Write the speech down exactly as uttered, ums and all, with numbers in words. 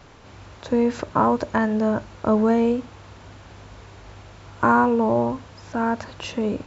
drive out and away. Arlo Sartre